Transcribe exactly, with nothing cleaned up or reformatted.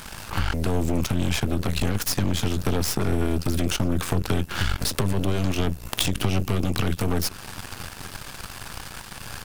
do włączenia się do takiej akcji. Myślę, że teraz te zwiększone kwoty spowodują, że ci, którzy będą projektować